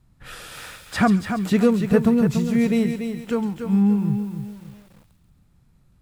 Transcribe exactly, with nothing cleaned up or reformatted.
참, 참 지금 참, 지금 대통령 지지율이 좀, 좀 음,